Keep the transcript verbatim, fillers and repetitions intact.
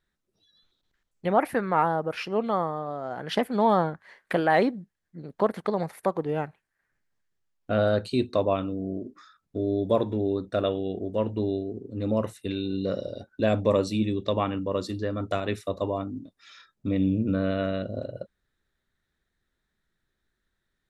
نيمار في مع برشلونة، انا شايف ان هو كان لعيب كرة القدم هتفتقده يعني. اكيد طبعا و... وبرضو انت لو وبرضو نيمار في ال- لاعب برازيلي، وطبعا البرازيل زي ما انت عارفها طبعا من